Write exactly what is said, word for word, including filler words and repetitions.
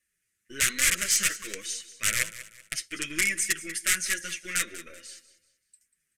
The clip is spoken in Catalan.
La mort de Cercós, però, es produí en circumstàncies desconegudes.